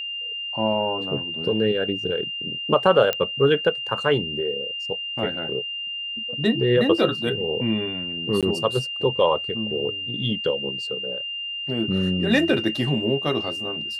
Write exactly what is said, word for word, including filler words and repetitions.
ああ、ちょっなるほどね。とね、やりづらい。まあ、ただやっぱプロジェクターって高いんで、そう、はいはい。結構。レン、で、やっレぱそっンタルで、うちの、ん、うん、サブスそうですね。クとかは結構うん。いいとは思うんですよね。うん。いや、レンタうん。ルって基本儲かるはずなんです